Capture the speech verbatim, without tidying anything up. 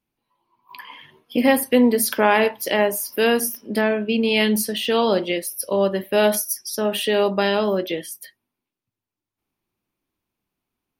He has been described as first Darwinian sociologist or the first sociobiologist.